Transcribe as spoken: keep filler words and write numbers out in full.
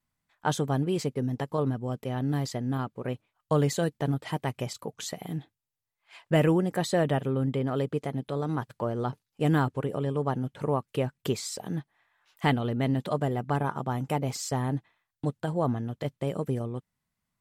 Asuvan viisikymmentäkolmevuotiaan naisen naapuri oli soittanut hätäkeskukseen. Veronika Söderlundin oli pitänyt olla matkoilla ja naapuri oli luvannut ruokkia kissan. Hän oli mennyt ovelle vara-avain kädessään, mutta huomannut, ettei ovi ollut